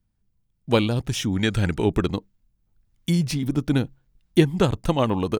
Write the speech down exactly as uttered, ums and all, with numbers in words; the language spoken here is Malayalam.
വല്ലാത്ത ശൂന്യത അനുഭവപ്പെടുന്നു. ഈ ജീവിതത്തിന് എന്ത് അർത്ഥമാണുള്ളത്?